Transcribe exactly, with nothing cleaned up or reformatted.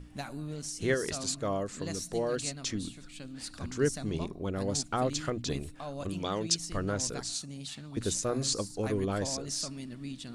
Here is the scar from the boar's tooth that ripped me when I was out hunting on Mount Parnassus with the sons of Autolycus.